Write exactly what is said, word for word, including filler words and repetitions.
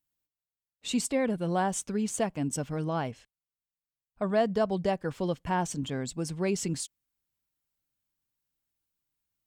She stared at the last three seconds of her life. A red double-decker full of passengers was racing